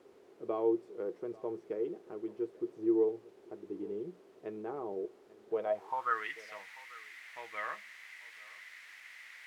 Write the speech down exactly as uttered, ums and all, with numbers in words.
about uh, transform scale, I will just put zero at the beginning. And now, when I hover it, so hover,